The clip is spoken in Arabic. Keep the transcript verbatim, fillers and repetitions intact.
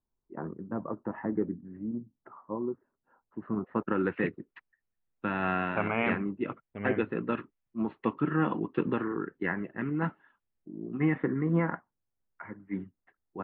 يعني الدهب أكتر حاجة بتزيد خالص، خصوصا الفترة اللي فاتت. ف تمام. يعني دي أكتر حاجة تمام. تقدر مستقرة وتقدر يعني آمنة، ومية في المية هتزيد